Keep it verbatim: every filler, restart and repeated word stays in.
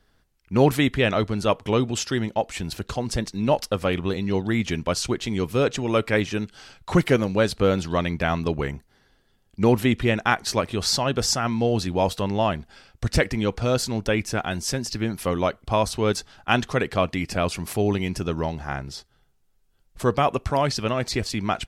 NordVPN opens up global streaming options for content not available in your region by switching your virtual location quicker than Wes Burns running down the wing. NordVPN acts like your cyber Sam Morsey whilst online, protecting your personal data and sensitive info like passwords and credit card details from falling into the wrong hands. For about the price of an I T F C match